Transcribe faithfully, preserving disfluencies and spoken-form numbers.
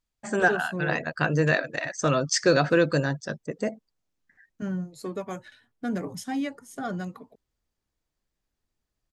すなそうぐらいなそ感じだよね。その地区が古くなっちゃってて。う。うん、そう、だから、なんだろう、最悪さ、なんか